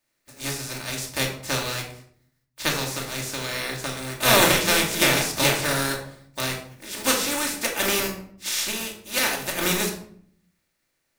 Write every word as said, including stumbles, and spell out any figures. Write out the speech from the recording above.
uses an ice pick to, like, chisel some ice away or something like that. Oh, like, like, yeah, yeah, sculpture, yeah. like... Well, she was, I mean, she, yeah, I mean, this,